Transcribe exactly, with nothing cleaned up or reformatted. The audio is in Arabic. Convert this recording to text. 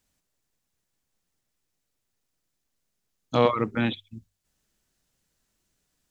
اه، ربنا يشفيك.